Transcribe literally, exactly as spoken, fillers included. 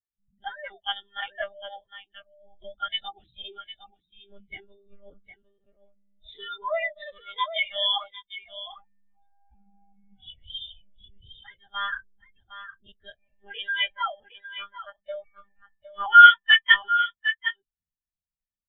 なんでお金もないんだろう、ないんだろう、お金が欲しい、お金が欲しい、もう全部売ろう、全部売ろう。すごいお金になってるよ、なってるよ。シュシュシュシュ。あいつが、あいつが、肉、森の枝、森の枝、買っておかん、買っておかん、買っておかん、買っておかん。